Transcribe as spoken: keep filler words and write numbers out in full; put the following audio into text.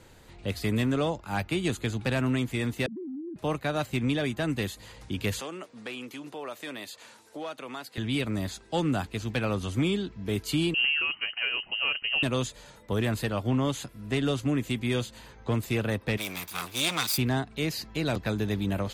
extendiéndolo a aquellos que superan una incidencia por cada cien mil habitantes y que son veintiuna poblaciones, cuatro más que el viernes. Onda, que supera los dos mil, Bechín, podrían ser algunos de los municipios con cierre perimetral. Guillem Alsina es el alcalde de Vinaròs.